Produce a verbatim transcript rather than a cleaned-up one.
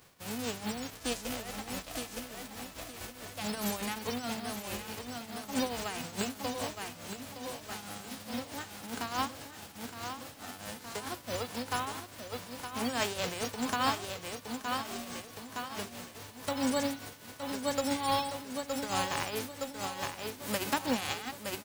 những gì nó muốn chia sẻ với nó chặng đường mười năm của Ngân nó có vô vàng biến cố vàng biến cố vàng nước mắt cũng có cũng có sự hấp hủi cũng có những lời dè biểu cũng có dè biểu cũng có cũng có tung vinh tung vinh tung hô tung rồi lại tung rồi lại bị vấp ngã bị